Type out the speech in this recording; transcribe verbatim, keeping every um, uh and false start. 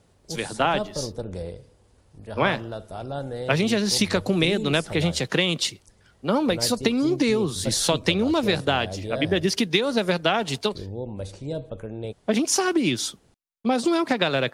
as verdades, não é? A gente às vezes fica com medo, né? Porque a gente é crente. Não, mas só tem um Deus e só tem uma verdade. A Bíblia diz que Deus é verdade, então a gente sabe isso. Mas não é o que a galera